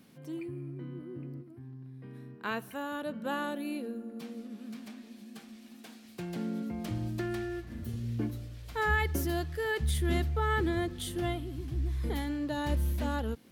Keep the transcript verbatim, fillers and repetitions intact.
do. I thought about you. I took a trip on a train and I thought about